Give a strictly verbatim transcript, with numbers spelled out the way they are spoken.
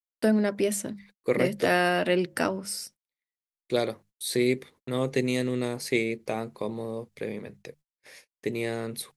todo en una pieza. Debe Correcto, estar el caos. claro. Sí, p- no tenían una, sí, estaban cómodos previamente. Tenían sus